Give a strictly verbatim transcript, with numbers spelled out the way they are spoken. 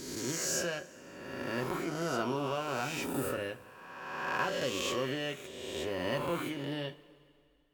se zamoval náš kufr a ten člověk nepochybně